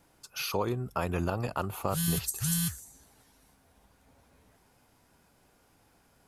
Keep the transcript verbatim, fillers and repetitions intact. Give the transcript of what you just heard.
Scheuen eine lange Anfahrt nicht.